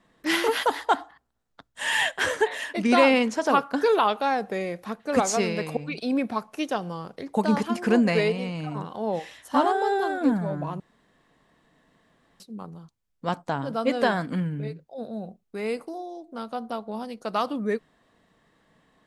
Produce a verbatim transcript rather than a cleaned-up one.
일단 미래엔 찾아올까? 밖을 나가야 돼. 밖을 나가는데 거기 그치. 이미 바뀌잖아. 거긴 일단 그, 한국 그렇네. 외니까 어 사람 만나는 게 더 아, 많, 많아. 근데 맞다. 나는 일단, 외, 음. 어, 어, 외국 나간다고 하니까 나도 외국